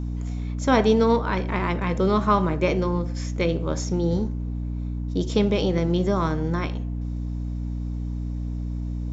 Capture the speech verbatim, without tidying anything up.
So I didn't know I, I, I don't know how my dad knows that it was me. He came back in the middle of the night